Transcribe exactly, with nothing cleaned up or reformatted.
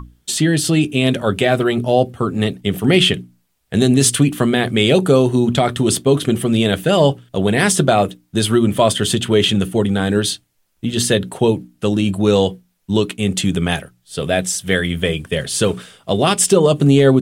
seriously and are gathering all pertinent information. And then this tweet from Matt Maiocco, who talked to a spokesman from the N F L uh, when asked about this Reuben Foster situation in the 49ers. He just said, quote, the league will look into the matter. So that's very vague there. So a lot still up in the air with